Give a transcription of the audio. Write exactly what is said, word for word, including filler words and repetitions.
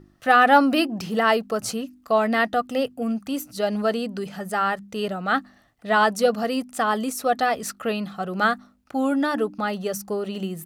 प्रारम्भिक ढिलाइपछि, कर्नाटकले उन्तिस जनवरी दुई हजार तेह्रमा राज्यभरि चालिसवटा स्क्रिनहरूमा पूर्ण रूपमा यसको रिलिज